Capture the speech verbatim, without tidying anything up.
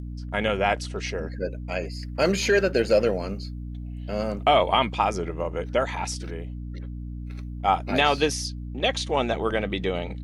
I know that's for sure. Good ice. I'm sure that there's other ones. Um, oh, I'm positive of it. There has to be. Uh, now, this next one that we're going to be doing,